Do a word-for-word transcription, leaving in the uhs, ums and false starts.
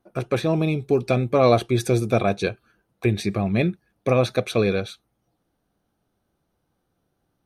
Especialment important per a les pistes d'aterratge, principalment per a les capçaleres.